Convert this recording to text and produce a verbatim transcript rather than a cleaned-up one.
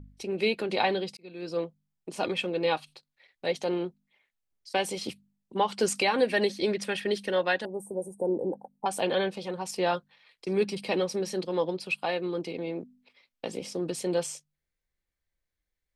richtigen Weg und die eine richtige Lösung. Das hat mich schon genervt, weil ich dann, ich weiß nicht, ich mochte es gerne, wenn ich irgendwie zum Beispiel nicht genau weiter wusste, dass ich dann in fast allen anderen Fächern hast du ja die Möglichkeit, noch so ein bisschen drumherum zu schreiben und dir irgendwie, weiß ich, so ein bisschen das